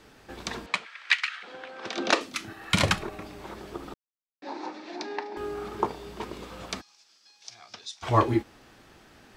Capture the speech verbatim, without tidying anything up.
Now this part we